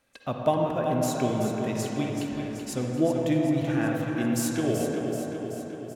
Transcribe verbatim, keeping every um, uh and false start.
A bumper instalment this week. So what do we have in store?